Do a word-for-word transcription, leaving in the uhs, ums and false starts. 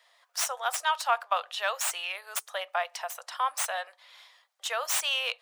So let's now talk about Josie, who's played by Tessa Thompson. Josie